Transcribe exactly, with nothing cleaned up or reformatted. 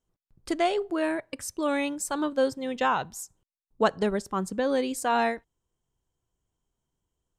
Today, we're exploring some of those new jobs, what the responsibilities are,